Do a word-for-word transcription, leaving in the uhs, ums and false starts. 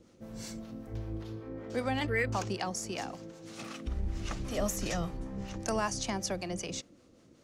We run a group called the L C O. The L C O? The Last Chance Organization.